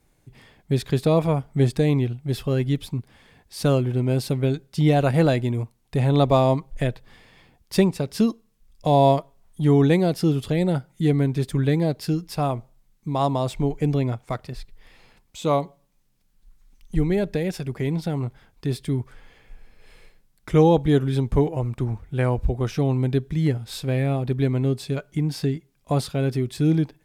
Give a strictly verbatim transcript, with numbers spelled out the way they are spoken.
hvis Christoffer, hvis Daniel, hvis Frederik Ibsen sad og lyttede med, så vel, de er der heller ikke endnu. Det handler bare om, at ting tager tid, og jo længere tid du træner, jamen desto længere tid tager meget, meget små ændringer faktisk. Så jo mere data du kan indsamle, desto klogere bliver du ligesom på, om du laver progression, men det bliver sværere, og det bliver man nødt til at indse også relativt tidligt,